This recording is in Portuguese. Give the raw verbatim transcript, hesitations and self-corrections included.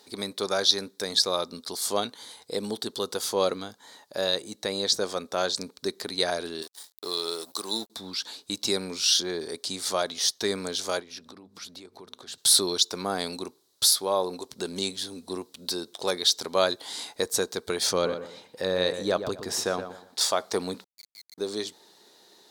praticamente toda a gente tem instalado no telefone, é multiplataforma uh, e tem esta vantagem de poder criar uh, grupos e temos uh, aqui vários temas, vários grupos de acordo com as pessoas também, um grupo pessoal, um grupo de amigos, um grupo de colegas de trabalho, etcétera para aí fora. Uh, e a aplicação, de facto, é muito, cada vez